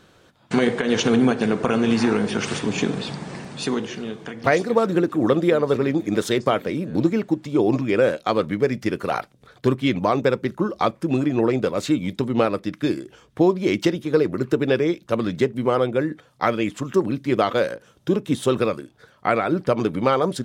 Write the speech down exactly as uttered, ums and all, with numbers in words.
பயங்கரவாதிகளுக்கு உடந்தையானவர்களின் இந்த செயற்பாட்டை முதுகில் குத்திய ஒன்று என அவர் விவரித்திருக்கிறார். துருக்கியின் வான்பரப்பிற்குள் அத்துமீறி நுழைந்த ரஷ்ய யுத்த விமானத்திற்கு போதிய எச்சரிக்கைகளை விடுத்த பின்னரே தமது ஜெட் விமானங்கள் அதனை சுற்று வீழ்த்தியதாக துருக்கி சொல்கிறது. ஆனால் தமது விமானம்